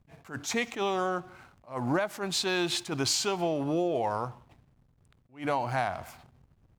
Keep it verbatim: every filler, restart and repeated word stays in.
particular uh, references to the Civil War, we don't have.